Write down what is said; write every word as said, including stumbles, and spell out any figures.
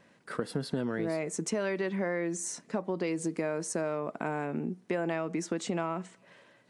Christmas memories. Right. So Taylor did hers a couple days ago. So um, Bailey and I will be switching off